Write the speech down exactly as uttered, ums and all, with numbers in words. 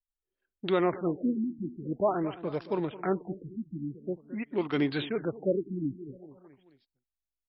Durant el franquisme participà en les plataformes anticapitalistes i l'Organització d'Esquerra Comunista.